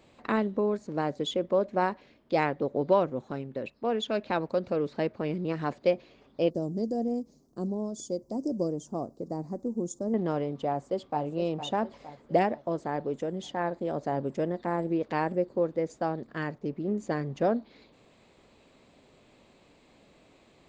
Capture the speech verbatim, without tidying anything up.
البرز، وزش باد و گرد و غبار رو خواهیم داشت. بارش‌ها کماکان تا روزهای پایانی هفته ادامه داره، اما شدت بارش‌ها که در حد هشدار نارنجی هستش برای امشب در آذربایجان شرقی، آذربایجان غربی، غرب کردستان، اردبیل، زنجان